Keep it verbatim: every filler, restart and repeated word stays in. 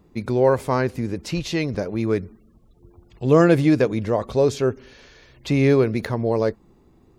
be glorified through the teaching, that we would learn of you, that we draw closer to you and become more like